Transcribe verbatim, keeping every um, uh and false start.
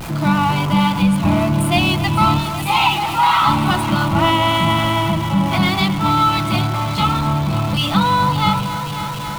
Cry that is heard, save the world, save the world across the land. In an important job, we all have